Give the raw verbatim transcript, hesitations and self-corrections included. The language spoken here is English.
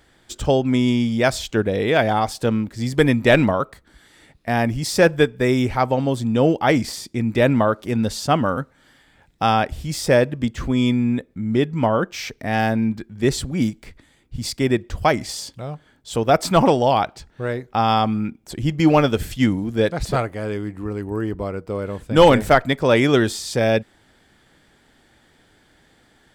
told me yesterday, I asked him, because he's been in Denmark, and he said that they have almost no ice in Denmark in the summer. Uh, he said between mid-March and this week, he skated twice. Oh. So that's not a lot. Right. Um, so he'd be one of the few that... That's not a guy that would really worry about it, though, I don't think. No, right? In fact, Nikolai Ehlers said...